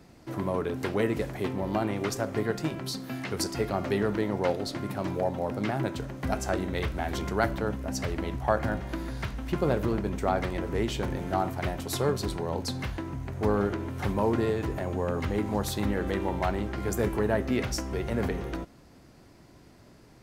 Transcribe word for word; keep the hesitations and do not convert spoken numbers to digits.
Promoted, the way to get paid more money was to have bigger teams. It was to take on bigger and bigger roles and become more and more of a manager. That's how you made managing director, that's how you made partner. People that have really been driving innovation in non-financial services worlds were promoted and were made more senior, made more money because they had great ideas, they innovated.